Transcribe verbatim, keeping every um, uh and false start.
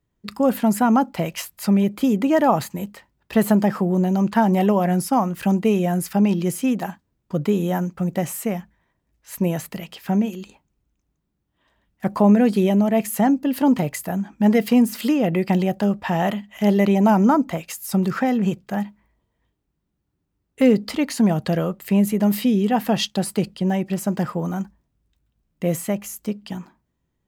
utgår från samma text som i ett tidigare avsnitt, presentationen om Tanja Lorentzon från D N:s familjesida på dn.se snedstreck familj. Jag kommer att ge några exempel från texten, men det finns fler du kan leta upp här eller i en annan text som du själv hittar. Uttryck som jag tar upp finns i de fyra första styckena i presentationen. Det är sex stycken.